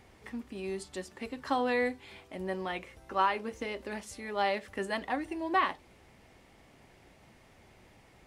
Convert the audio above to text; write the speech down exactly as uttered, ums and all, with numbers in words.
confused, just pick a color and then like glide with it the rest of your life, because then everything will match.